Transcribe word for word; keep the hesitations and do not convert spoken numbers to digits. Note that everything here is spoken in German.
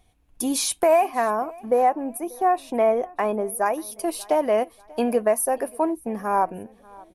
Die Späher werden sicher schnell eine seichte Stelle im Gewässer gefunden haben.